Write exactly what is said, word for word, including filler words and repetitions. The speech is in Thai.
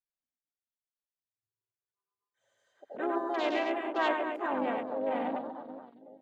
รู้ไหมนั่นมันกลายเป็นข่าวใหญ่โตแล้ว